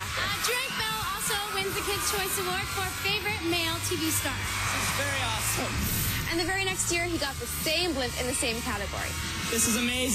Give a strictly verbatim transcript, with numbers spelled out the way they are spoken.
Uh, Drake Bell also wins the Kids' Choice Award for Favorite Male T V Star. This is very awesome. And the very next year, he got the same blimp in the same category. This is amazing.